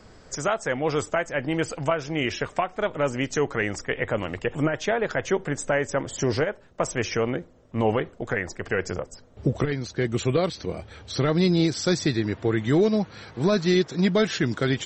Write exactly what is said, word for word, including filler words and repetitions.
Цифровизация может стать одним из важнейших факторов развития украинской экономики. Вначале хочу представить вам сюжет, посвященный новой украинской приватизации. Украинское государство в сравнении с соседями по региону владеет небольшим количеством